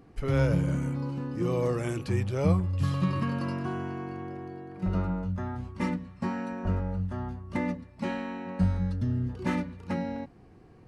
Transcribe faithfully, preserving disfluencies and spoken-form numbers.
Prepare your antidote.